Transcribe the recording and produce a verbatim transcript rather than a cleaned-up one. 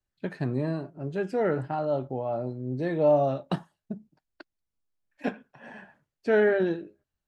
这肯定，嗯，这就是他的锅，你这个就是